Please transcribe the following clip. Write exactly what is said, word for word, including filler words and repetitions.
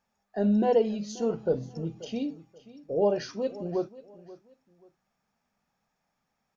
Ammer ad iyi-tessurfem nekki ɣur-i cwiṭ n wakud.